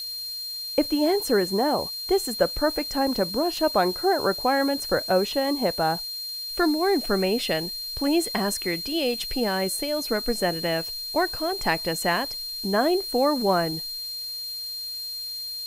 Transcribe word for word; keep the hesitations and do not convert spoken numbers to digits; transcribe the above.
If the answer is no, this is the perfect time to brush up on current requirements for OSHA and HIPAA. For more information, please ask your D H P I sales representative or contact us at nine four one,